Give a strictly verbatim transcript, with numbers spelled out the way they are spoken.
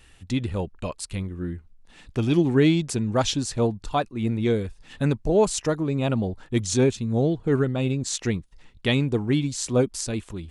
did help Dot's kangaroo. The little reeds and rushes held tightly in the earth, and the poor struggling animal, exerting all her remaining strength, gained the reedy slope safely.